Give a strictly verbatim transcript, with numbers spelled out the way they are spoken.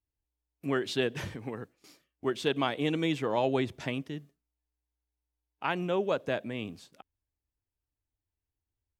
where it said, where, where it said, my enemies are always painted. I know what that means.